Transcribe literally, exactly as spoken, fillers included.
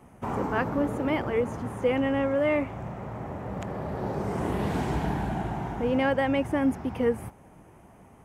It's a buck with some antlers just standing over there. But you know what, that makes sense because